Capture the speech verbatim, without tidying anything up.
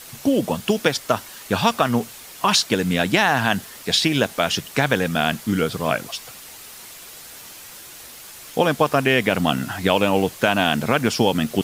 kuukon tupesta ja hakannut askelmia jäähän ja sillä päässyt kävelemään ylös railosta. Olen Pata Degerman ja olen ollut tänään Radio Suomen